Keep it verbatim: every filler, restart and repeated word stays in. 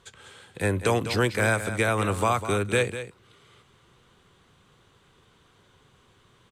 and don't drink a half a gallon of vodka a day.